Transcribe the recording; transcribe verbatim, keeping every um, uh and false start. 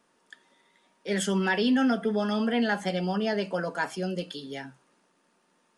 El submarino no tuvo nombre en la ceremonia de colocación de quilla.